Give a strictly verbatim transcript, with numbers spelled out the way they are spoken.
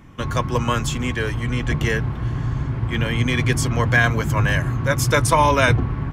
a couple of months, you need to you need to get you know you need to get some more bandwidth on there. That's that's all that